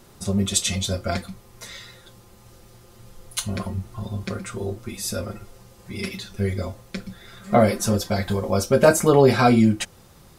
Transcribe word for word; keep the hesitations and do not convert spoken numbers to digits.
So let me just change that back. Um, Hollow virtual B seven, B eight. There you go. All right, so it's back to what it was. But that's literally how you